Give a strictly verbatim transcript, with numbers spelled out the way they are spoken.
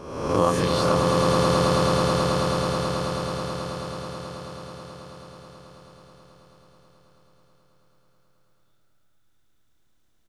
忘れした。